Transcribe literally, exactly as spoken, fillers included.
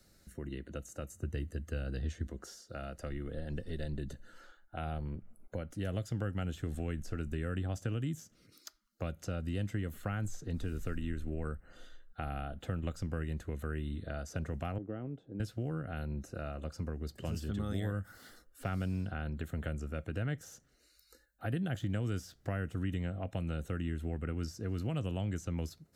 forty-eight, but that's that's the date that uh, the history books uh, tell you it, it ended. Um, but yeah, Luxembourg managed to avoid sort of the early hostilities, but uh, the entry of France into the Thirty Years' War uh, turned Luxembourg into a very uh, central battleground in this war, and uh, Luxembourg was plunged into war, famine, and different kinds of epidemics. I didn't actually know this prior to reading up on the Thirty Years' War, but it was it was one of the longest and most